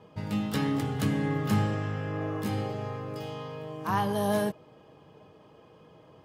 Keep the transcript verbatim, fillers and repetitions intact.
I love